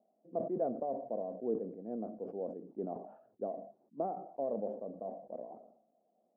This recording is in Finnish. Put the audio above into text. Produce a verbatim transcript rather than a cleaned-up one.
Mä pidän Tapparaa kuitenkin ennakkosuosikkina ja mä arvostan Tapparaa.